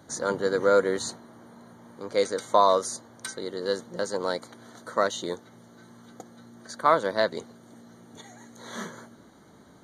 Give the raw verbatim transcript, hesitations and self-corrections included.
under the rotors in case it falls, so it doesn't like crush you. Because cars are heavy.